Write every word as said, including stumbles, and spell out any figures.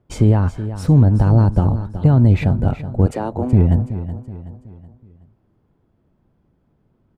西亚苏门答腊岛廖内省的国家公园。